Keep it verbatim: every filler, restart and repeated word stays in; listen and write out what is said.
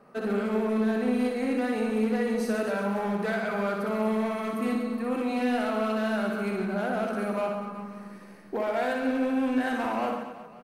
تدعونني إليه ليس له دعوة في الدنيا ولا في الآخرة وأن